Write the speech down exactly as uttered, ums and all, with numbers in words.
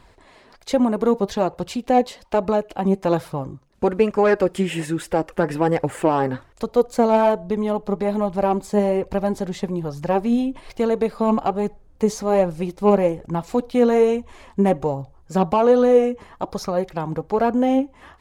K čemu nebudou potřebovat počítač, tablet ani telefon. Podmínkou je totiž zůstat takzvaně offline. Toto celé by mělo proběhnout v rámci prevence duševního zdraví. Chtěli bychom, aby ty svoje výtvory nafotili nebo zabalili a poslali k nám do poradny.